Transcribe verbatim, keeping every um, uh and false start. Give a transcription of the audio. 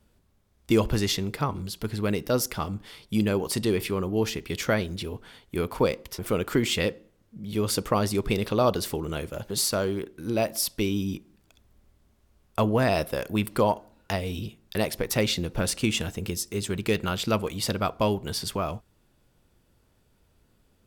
the opposition comes, because when it does come, you know what to do. If you're on a warship, you're trained, you're you're equipped. If you're on a cruise ship, you're surprised your pina colada's fallen over. So let's be aware that we've got a an expectation of persecution, I think is, is really good. And I just love what you said about boldness as well.